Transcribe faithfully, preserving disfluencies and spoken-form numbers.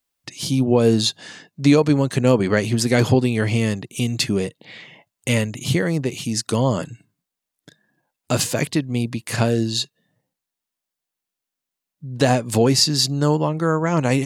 he was the Obi-Wan Kenobi, right? He was the guy holding your hand into it. And hearing that he's gone affected me because that voice is no longer around. I,